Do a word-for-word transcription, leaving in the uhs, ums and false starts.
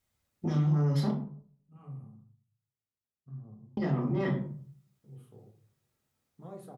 なるほど。そううん。うん。だろうね。そうそう。舞さん